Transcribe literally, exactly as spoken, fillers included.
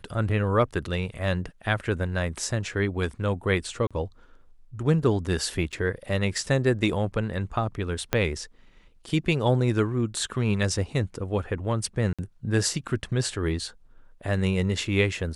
uninterruptedly and, after the ninth century with no great struggle, dwindled this feature and extended the open and popular space, keeping only the rude screen as a hint of what had once been the secret mysteries and the initiations